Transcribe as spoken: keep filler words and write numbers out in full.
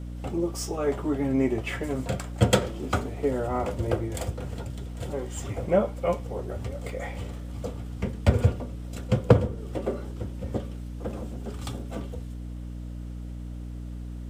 Looks like we're going to need to trim just a hair off, maybe. Let me see. No, oh, we're going to be okay.